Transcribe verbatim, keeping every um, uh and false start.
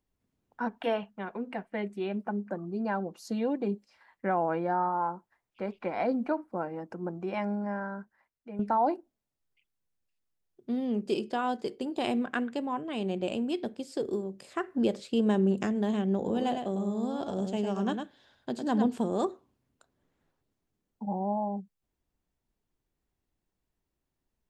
Ok, ngồi uống cà phê chị em tâm tình với nhau một xíu đi. Rồi ờ, kể kể một chút rồi ờ, tụi mình đi ăn ờ, đi ăn tối. Ừ, chị cho chị tính cho em ăn cái món này này để em biết được cái sự khác biệt khi mà mình ăn ở Hà Nội với Ủa với lại lại ở ở ở ở Sài Sài Gòn á. Gòn á. Đó Đó chính là chính là món phở. Ồ,